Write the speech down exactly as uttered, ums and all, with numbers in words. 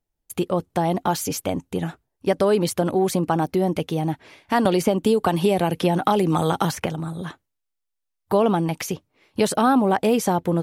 ottaen assistenttina, ja toimiston uusimpana työntekijänä hän oli sen tiukan hierarkian alimmalla askelmalla. Kolmanneksi, jos aamulla ei saapunut